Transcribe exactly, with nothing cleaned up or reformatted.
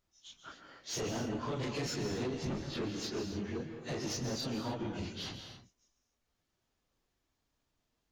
C'est l'un des premiers casques de réalité virtuelle disponibles à destination du grand public.